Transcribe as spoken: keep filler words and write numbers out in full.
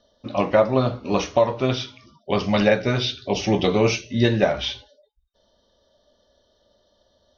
el cable, les portes, les malletes, els flotadors i el llaç.